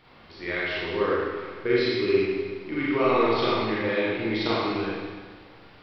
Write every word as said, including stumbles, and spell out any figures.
is the actual word. Basically, you would dwell on something in your head. It can be something that